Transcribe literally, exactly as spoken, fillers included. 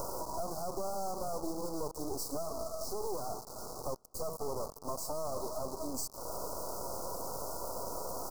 أم هدى ما بملة الإسلام شريعة قد كثرت مصالح الإنسان